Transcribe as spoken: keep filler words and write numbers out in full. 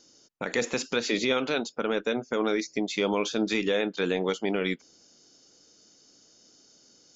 Aquestes precisions ens permeten fer una distinció molt senzilla entre llengües minoritàries.